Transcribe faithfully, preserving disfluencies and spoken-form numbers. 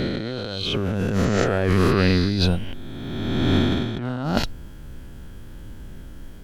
for any reason.